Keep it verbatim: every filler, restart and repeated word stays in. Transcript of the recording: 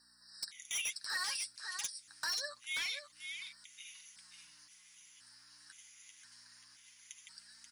Puss, puss, are you, are you?